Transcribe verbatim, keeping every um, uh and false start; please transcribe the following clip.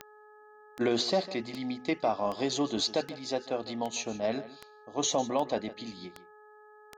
Le cercle est délimité par un réseau de stabilisateurs dimensionnels ressemblant à des piliers.